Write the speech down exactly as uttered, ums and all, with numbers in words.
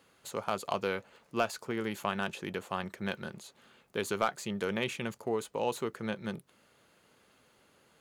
also has other less clearly financially defined commitments. There's a vaccine donation, of course, but also a commitment